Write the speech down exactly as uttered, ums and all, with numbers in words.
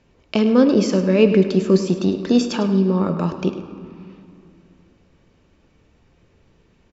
Amman is a very beautiful city. Please tell me more about it.